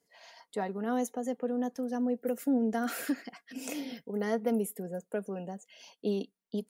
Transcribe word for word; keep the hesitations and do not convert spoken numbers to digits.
Yo alguna vez pasé por una tusa muy profunda, una de mis tusas profundas, y, y